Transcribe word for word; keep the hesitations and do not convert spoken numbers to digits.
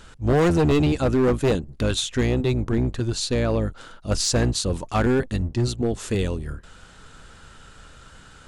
More than any other event does stranding bring to the sailor a sense of utter and dismal failure.